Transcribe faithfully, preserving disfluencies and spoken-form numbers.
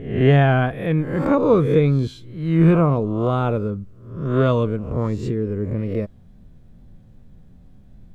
Yeah, and a couple of things, you hit on a lot of the relevant points here that are going to get